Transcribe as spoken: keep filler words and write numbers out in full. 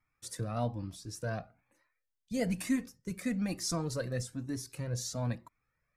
two albums is that, yeah, they could they could make songs like this with this kind of sonic